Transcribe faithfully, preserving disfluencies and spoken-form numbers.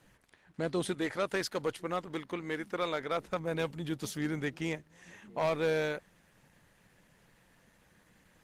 मैं तो उसे देख रहा था, इसका बचपना तो बिल्कुल मेरी तरह लग रहा था। मैंने अपनी जो तस्वीरें देखी हैं और